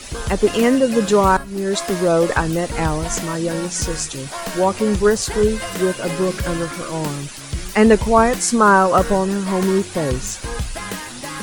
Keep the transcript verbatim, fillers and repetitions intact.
At the end of the drive nearest the road, I met Alice, my youngest sister, walking briskly with a book under her arm, and a quiet smile upon her homely face.